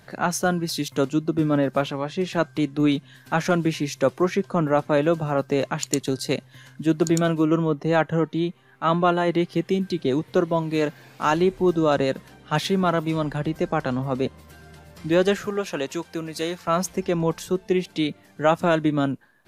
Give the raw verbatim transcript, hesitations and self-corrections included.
আসন বিশিষ্ট যুদ্ধবিমানের পাশাপাশি সাতটি দুই আসন বিশিষ্ট প্রশিক্ষণ রাফায়েলও ভারতে আসতে চলছে। যুদ্ধবিমানগুলোর মধ্যে আঠারোটি আম্বালায় রেখে তিনটিকে উত্তরবঙ্গের আলিপুরদুয়ারের হাসিমারা বিমান ঘাঁটিতে পাঠানো হবে। দুই হাজার ষোলো সালে চুক্তি অনুযায়ী ফ্রান্স থেকে মোট ছত্রিশটি রাফায়েল বিমান